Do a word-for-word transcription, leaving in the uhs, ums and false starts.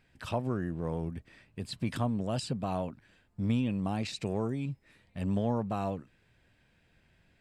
recovery road, it's become less about me and my story and more about